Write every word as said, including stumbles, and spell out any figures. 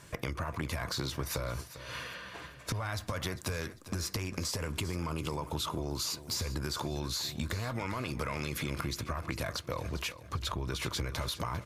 in property taxes with uh, the last budget. The, the state, instead of giving money to local schools, said to the schools, you can have more money, but only if you increase the property tax bill, which puts school districts in a tough spot.